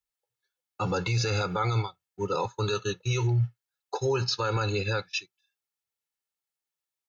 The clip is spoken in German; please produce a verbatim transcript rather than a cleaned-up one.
Aber dieser Herr Bangemann wurde auch von der Regierung Kohl zweimal hierher geschickt.